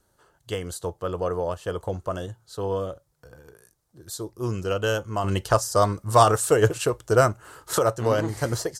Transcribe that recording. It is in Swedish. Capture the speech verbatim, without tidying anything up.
GameStop eller vad det var, Kjell och Company, så, så undrade mannen i kassan varför jag köpte den. För att det var en Nintendo